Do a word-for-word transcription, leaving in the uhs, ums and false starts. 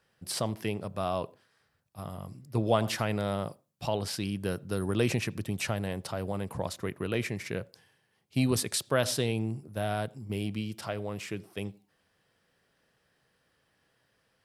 something about um, the one China policy, the, the relationship between China and Taiwan and cross-strait relationship. He was expressing that maybe Taiwan should think